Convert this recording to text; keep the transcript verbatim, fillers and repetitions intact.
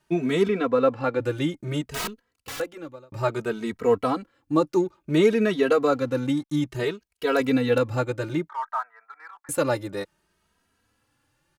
ಮೇಲಿನ ಬಲಭಾಗದಲ್ಲಿ ಮೀಥೈಲ್, ಕೆಳಗಿನ ಬಲಭಾಗದಲ್ಲಿ ಪ್ರೋಟಾನ್ ಮತ್ತು ಮೇಲಿನ ಎಡಭಾಗದಲ್ಲಿ ಈಥೈಲ್, ಕೆಳಗಿನ ಎಡಭಾಗದಲ್ಲಿ ಪ್ರೋಟಾನ್ ಎಂದು ನಿರೂಪಿಸಲಾಗಿದೆ.